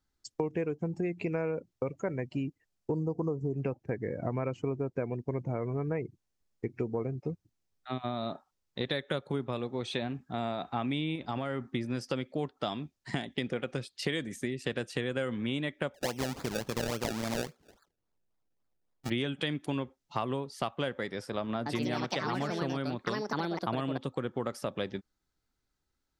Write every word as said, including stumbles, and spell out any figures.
স্পোর্টের ওইখান থেকে কেনার দরকার, নাকি অন্য কোনো ভেন্ডর থাকে? আমার আসলে তো তেমন কোনো ধারণা নাই, একটু বলেন তো। আহ, এটা একটা খুবই ভালো কোশ্চেন। আমি আমার বিজনেস তো আমি করতাম, হ্যাঁ, কিন্তু এটা তো ছেড়ে দিছি। সেটা ছেড়ে দেওয়ার মেইন একটা প্রবলেম ছিল, সেটা হলো আমি আমার রিয়েল টাইম কোনো ভালো সাপ্লায়ার পাইতেছিলাম না, যিনি আমাকে আমার সময় মতো আমার মতো করে প্রোডাক্ট সাপ্লাই দিত।